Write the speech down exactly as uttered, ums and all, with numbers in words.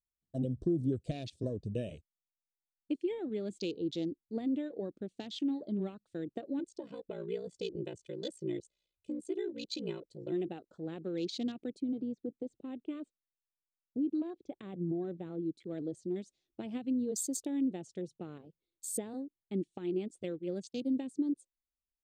and improve your cash flow today. If you're a real estate agent, lender, or professional in Rockford that wants to help our real estate investor listeners, consider reaching out to learn about collaboration opportunities with this podcast. We'd love to add more value to our listeners by having you assist our investors buy, sell, and finance their real estate investments.